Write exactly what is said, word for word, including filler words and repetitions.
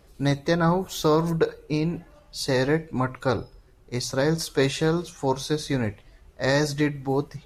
Netanyahu served in Sayeret Matkal, Israel's Special Forces unit, as did both